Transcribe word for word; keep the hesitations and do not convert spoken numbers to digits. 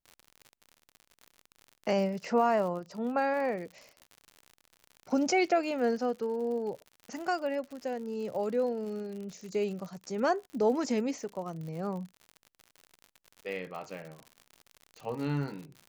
네, 좋아요. 정말 본질적이면서도 생각을 해보자니 어려운 주제인 것 같지만 너무 재밌을 것 같네요. 네, 맞아요. 저는